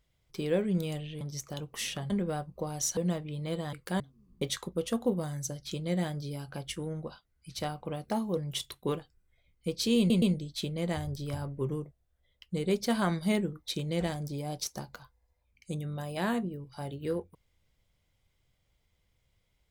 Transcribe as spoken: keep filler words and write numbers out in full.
bitaire orunyiriri omu rangi zitarikushushana kandi babikwasa byona biine erangi kandi ekikopo ky'okubanza kiine erangi ya kacungwa, ekyakurataho nikitukura, ekindi kiine erangi ya bururu reero ekyaha muheru kiine erangi ya kitaka, enyuma yaabyo hariyo